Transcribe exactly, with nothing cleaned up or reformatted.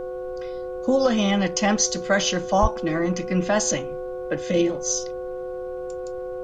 Houlihan attempts to pressure Faulkner into confessing, but fails.